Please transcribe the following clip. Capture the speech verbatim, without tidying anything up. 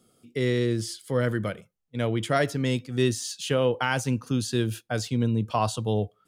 is for everybody. You know, we try to make this show as inclusive as humanly possible